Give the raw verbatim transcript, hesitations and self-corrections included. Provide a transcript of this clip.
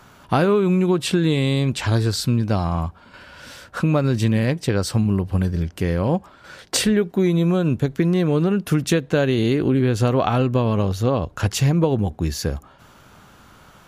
아유, 육육오칠 님 잘하셨습니다. 흑마늘 진액 제가 선물로 보내드릴게요. 칠육구이 님은 백빈님 오늘은 둘째 딸이 우리 회사로 알바 와서 같이 햄버거 먹고 있어요.